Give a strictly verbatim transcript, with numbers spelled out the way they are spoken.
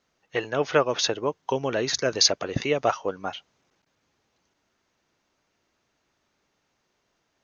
El náufrago observó cómo la isla desaparecía bajo el mar.